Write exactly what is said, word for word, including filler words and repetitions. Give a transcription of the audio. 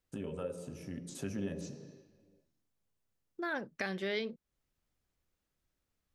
是有在持续持续练习。那感觉